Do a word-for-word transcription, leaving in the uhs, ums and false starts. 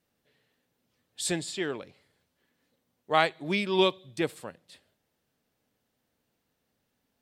sincerely, right? We look different.